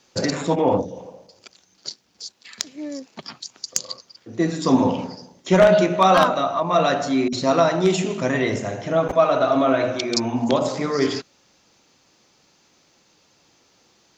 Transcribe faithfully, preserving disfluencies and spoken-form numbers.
It is somo. It is somo. Kira kipala ta amalaji shala nishu kareresa. Kira pala ta amalaji most favorite.